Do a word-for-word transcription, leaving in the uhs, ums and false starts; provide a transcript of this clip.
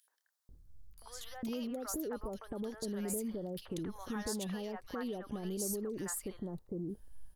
গুজৰাটী এই প্ৰস্তাৱক অনুমোদন জনাইছিল, কিন্তু মহাৰাষ্ট্ৰই ইয়াক মানি ল'বলৈ ইচ্ছুক নাছিল।